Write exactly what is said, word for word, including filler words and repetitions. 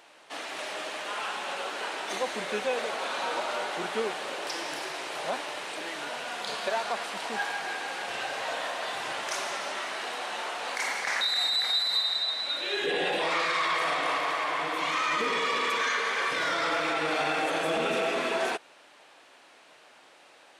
이거 불 켜줘야 돼. 불 켜. 어? 들어가.